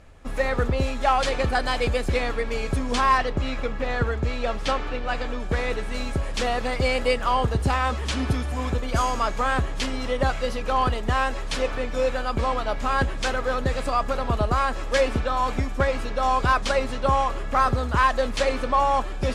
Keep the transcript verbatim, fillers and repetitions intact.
Fair me, y'all niggas are not even scaring me. Too high to be comparing me. I'm something like a new rare disease, never ending on the time. You too smooth to be on my grind. Beat it up, this shit going in nine. Sipping good and I'm blowing a pine. Met a real nigga, so I put him on the line. Raise the dog, you praise the dog, I blaze the dog. Problems, I done face them all. This